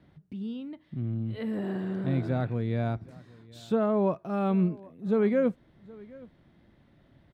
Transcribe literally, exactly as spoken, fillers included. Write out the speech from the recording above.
bean. Mm. Exactly, yeah. So, um, so we go.